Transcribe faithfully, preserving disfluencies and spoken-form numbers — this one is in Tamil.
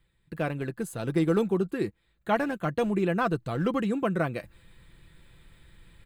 காரங்களுக்கு சலுகைகளும் கொடுத்து கடன கட்ட முடியலன்னா அத தள்ளுபடியும் பண்றாங்க.